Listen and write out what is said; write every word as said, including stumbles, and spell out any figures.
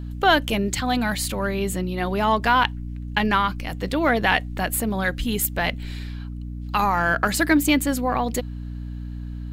book and telling our stories. And, you know, we all got a knock at the door, that that similar piece, but our our circumstances were all different.